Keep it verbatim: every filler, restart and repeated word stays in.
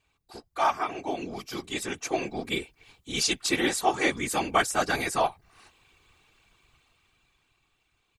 국가항공우주기술총국이 이십칠일 서해 위성발사장에서